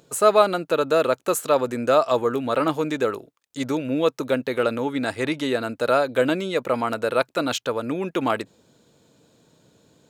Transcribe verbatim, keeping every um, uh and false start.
ಪ್ರಸವಾನಂತರದ ರಕ್ತಸ್ರಾವದಿಂದ ಅವಳು ಮರಣಹೊಂದಿದಳು, ಇದು ಮೂವತ್ತು ಗಂಟೆಗಳ ನೋವಿನ ಹೆರಿಗೆಯ ನಂತರ ಗಣನೀಯ ಪ್ರಮಾಣದ ರಕ್ತ ನಷ್ಟವನ್ನು ಉಂಟುಮಾಡಿತು.